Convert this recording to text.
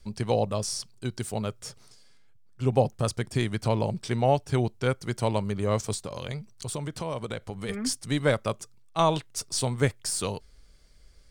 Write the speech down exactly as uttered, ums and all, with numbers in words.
till vardags utifrån ett globalt perspektiv. Vi talar om klimathotet, vi talar om miljöförstöring. Och som vi tar över det på växt. Mm. Vi vet att allt som växer